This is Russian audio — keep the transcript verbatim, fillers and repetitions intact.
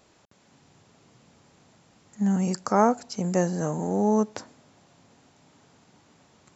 ну и как тебя зовут